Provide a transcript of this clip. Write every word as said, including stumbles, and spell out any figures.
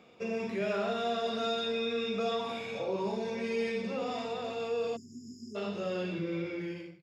كان البحر مدادا